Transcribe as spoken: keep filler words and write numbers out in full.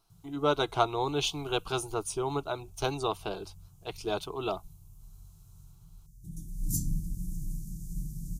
gegenüber der kanonischen Repräsentation mit einem Tensorfeld, erklärte Uller.